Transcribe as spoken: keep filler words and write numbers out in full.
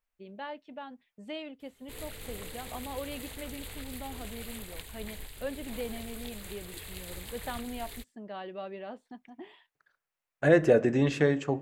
diyeyim. Belki ben Z ülkesini çok seveceğim ama oraya gitmediğim için bundan haberim yok. Hani önce bir denemeliyim diye düşünüyorum. Ve sen bunu yapmışsın galiba biraz. Evet ya dediğin şey çok